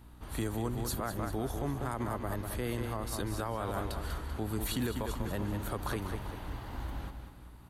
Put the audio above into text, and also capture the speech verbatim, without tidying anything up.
Wir wohnen zwar in Bochum, haben aber ein Ferienhaus im Sauerland, wo wir viele Wochenenden verbringen.